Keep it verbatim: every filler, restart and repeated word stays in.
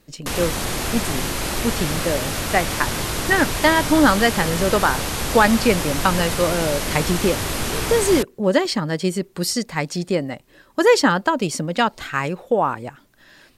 事情就一直不停的在谈。那大家通常在谈的时候都把关键点放在说呃台积电，但是我在想的其实不是台积电呢，我在想的到底什么叫台化呀？